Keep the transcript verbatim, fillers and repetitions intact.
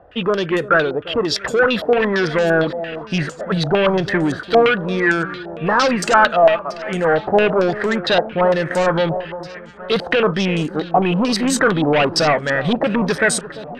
He's going to get better. The kid is twenty-four years old. He's he's going into his third year. Now he's got a you know a Pro Bowl three-tech plan in front of him. It's going to be. I mean, he's he's going to be lights out, man. He could be defensive.